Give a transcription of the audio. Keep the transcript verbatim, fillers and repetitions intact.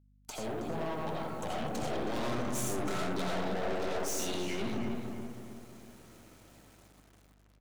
土瓜灣港台灣附近有冇幼稚園？